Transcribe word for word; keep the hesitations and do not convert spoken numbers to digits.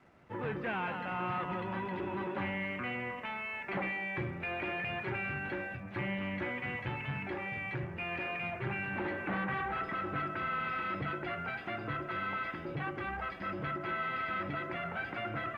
जाता हूँ